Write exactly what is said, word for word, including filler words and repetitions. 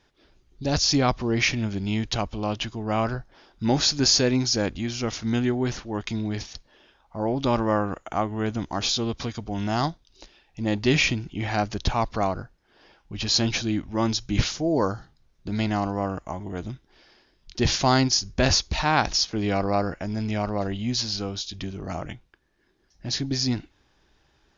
That's the operation of the new topological router. Most of the settings that users are familiar with working with our old auto router algorithm are still applicable now. In addition, you have the top router, which essentially runs before the main auto router algorithm, defines best paths for the auto router, and then the auto router uses those to do the routing. That's going to be